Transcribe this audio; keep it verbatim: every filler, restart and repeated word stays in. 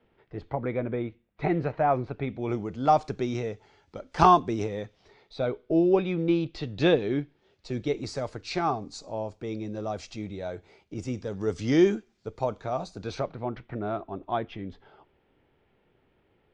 There's probably going to be tens of thousands of people who would love to be here but can't be here. So all you need to do to get yourself a chance of being in the live studio is either review the podcast, The Disruptive Entrepreneur, on iTunes,